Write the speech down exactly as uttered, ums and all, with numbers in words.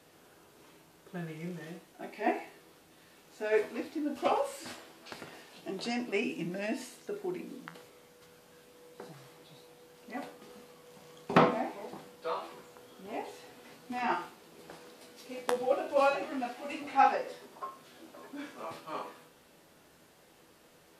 Plenty in there. Okay, so lift him across and gently immerse the pudding. Yep. Okay. Done. Yes. Now, keep the water boiling and the pudding covered. Uh-huh.